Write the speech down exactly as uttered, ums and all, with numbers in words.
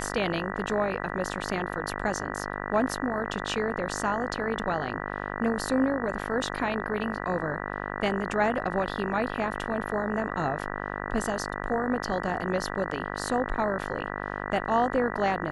notwithstanding the joy of Mister Sandford's presence, once more to cheer their solitary dwelling. No sooner were the first kind greetings over, than the dread of what he might have to inform them of possessed poor Matilda and Miss Woodley so powerfully, that all their gladness